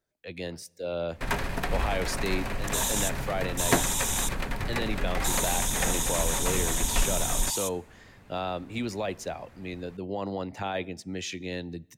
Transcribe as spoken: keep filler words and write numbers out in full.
against uh, Ohio State in, the, in that Friday night, and then he bounces back twenty-four hours later and gets shut out. So um, he was lights out. I mean, the the one one tie against Michigan, the